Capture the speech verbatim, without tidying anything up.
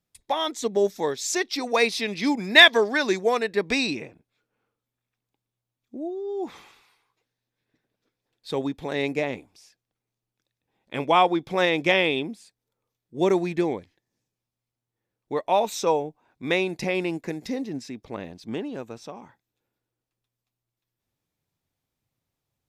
responsible for situations you never really wanted to be in. Ooh. So we playing games. And while we playing games, what are we doing? We're also maintaining contingency plans. Many of us are.